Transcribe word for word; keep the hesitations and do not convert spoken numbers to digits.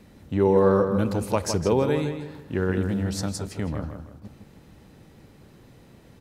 your mental flexibility, your, even your sense of humor.